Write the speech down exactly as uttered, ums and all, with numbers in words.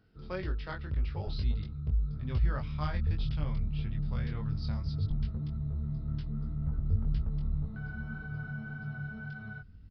Play your Tractor Control C D, and you'll hear a high-pitched tone should you play it over the sound system.